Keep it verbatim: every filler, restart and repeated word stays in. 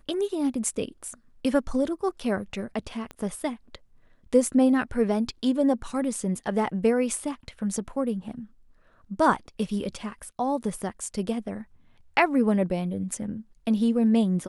In the United States, if a political character attacks a sect, this may not prevent even the partisans of that very sect from supporting him. But if he attacks all the sects together, everyone abandons him, and he remains